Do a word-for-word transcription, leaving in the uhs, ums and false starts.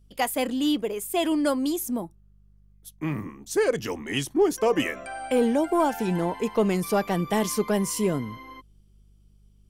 significa ser libre, ser uno mismo. Mm, ser yo mismo está bien. El lobo afinó y comenzó a cantar su canción.